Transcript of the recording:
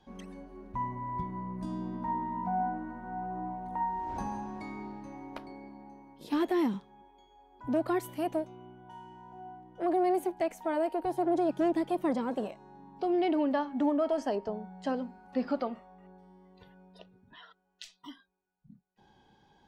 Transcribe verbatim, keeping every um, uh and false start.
याद आया, दो कार्ड्स थे तो, मगर मैंने सिर्फ टेक्स्ट पढ़ा था क्योंकि उस वक्त मुझे यकीन था कि फरजाद ही है। तुमने ढूंढा, ढूंढो तो सही तुम। चलो देखो तुम।